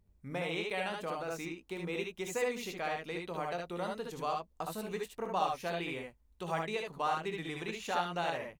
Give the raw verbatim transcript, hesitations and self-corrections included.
ਮੈਂ ਇਹ ਕਹਿਣਾ ਚਾਹੁੰਦਾ ਸੀ ਕਿ ਮੇਰੀ ਕਿਸੇ ਵੀ ਸ਼ਿਕਾਇਤ ਲਈ ਤੁਹਾਡਾ ਤੁਰੰਤ ਜਵਾਬ ਅਸਲ ਵਿੱਚ ਪ੍ਰਭਾਵਸ਼ਾਲੀ ਹੈ। ਤੁਹਾਡੀ ਅਖ਼ਬਾਰ ਦੀ ਡਿਲੀਵਰੀ ਸ਼ਾਨਦਾਰ ਹੈ।